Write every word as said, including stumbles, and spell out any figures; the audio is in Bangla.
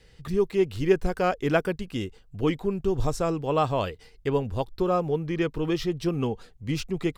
গৃহকে ঘিরে থাকা এলাকাটিকে বৈকুণ্ঠ ভাসাল বলা হয় এবং ভক্তরা মন্দিরে প্রবেশের জন্য বিষ্ণুকে